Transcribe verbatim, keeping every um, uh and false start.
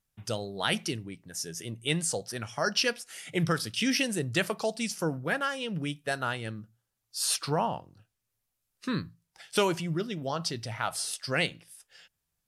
delight in weaknesses, in insults, in hardships, in persecutions, in difficulties. For when I am weak, then I am strong. Hmm. So if you really wanted to have strength,